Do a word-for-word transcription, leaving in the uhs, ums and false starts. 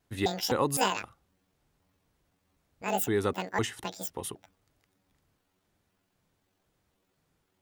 większe od zera. Narysuję zatem oś w taki sposób.